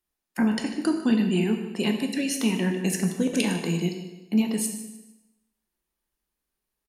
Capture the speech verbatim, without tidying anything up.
From a technical point of view, the M P three standard is completely outdated, and yet is